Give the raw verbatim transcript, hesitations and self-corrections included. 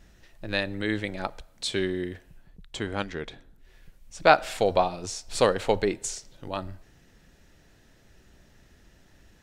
and then moving up to two hundred. It's about four bars, sorry, four beats. One,